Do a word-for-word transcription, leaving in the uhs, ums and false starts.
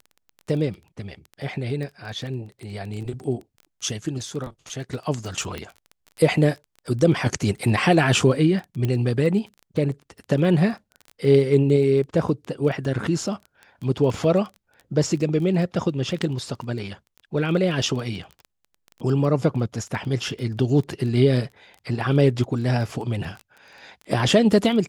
تمام تمام. احنا هنا عشان يعني نبقوا شايفين الصورة بشكل افضل شوية، احنا قدام حاجتين: ان حالة عشوائية من المباني كانت تمنها اه ان بتاخد وحدة رخيصة متوفرة، بس جنب منها بتاخد مشاكل مستقبلية، والعملية عشوائية، والمرافق ما بتستحملش الضغوط اللي هي العماير دي كلها فوق منها. عشان انت تعمل